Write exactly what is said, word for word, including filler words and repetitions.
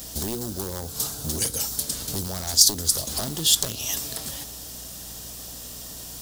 real world rigor. We want our students to understand